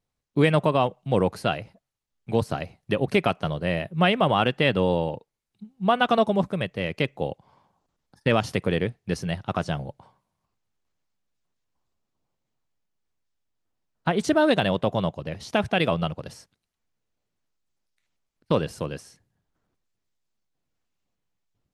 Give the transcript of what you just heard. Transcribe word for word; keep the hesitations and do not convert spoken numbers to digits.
上の子がもうろくさい、ごさいで大きかったので、まあ、今もある程度、真ん中の子も含めて結構世話してくれるですね、赤ちゃんを。あ、一番上がね、男の子で、下ふたりが女の子です。そうです、そうです。